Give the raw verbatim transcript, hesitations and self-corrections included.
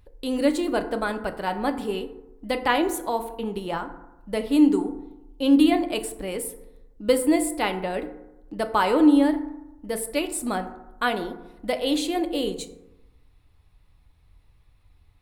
इंग्रजी वर्तमानपत्रांमध्ये the times of India, the Hindu, Indian express, business standard, the pioneer, the statesman आणि the Asian age